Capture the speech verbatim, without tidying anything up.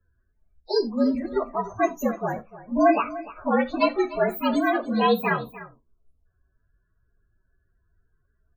বন্ধু তো অসহ্যকর বলা খৰখেদাকৈ পইচা দিওঁ আৰু ওলাই যাওঁ